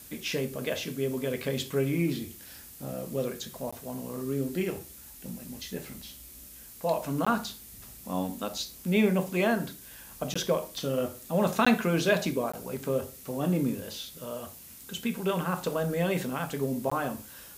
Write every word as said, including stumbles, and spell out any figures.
its shape, I guess you'll be able to get a case pretty easy. Uh, whether it's a cloth one or a real deal, don't make much difference. Apart from that, well, that's near enough the end. I've just got, uh, I want to thank Rossetti, by the way, for, for lending me this, because uh, people don't have to lend me anything. I have to go and buy them.